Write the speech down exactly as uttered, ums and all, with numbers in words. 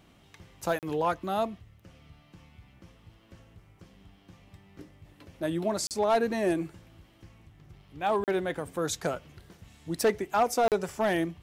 Tighten the lock knob. Now you want to slide it in. Now we're ready to make our first cut. We take the outside of the frame